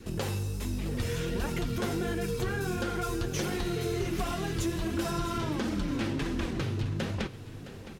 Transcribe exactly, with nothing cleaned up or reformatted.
Like a fermented fruit on the tree, falling to the ground.